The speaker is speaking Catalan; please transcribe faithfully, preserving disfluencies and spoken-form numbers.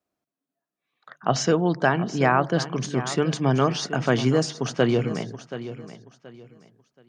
Al seu voltant hi ha altres construccions menors afegides posteriorment.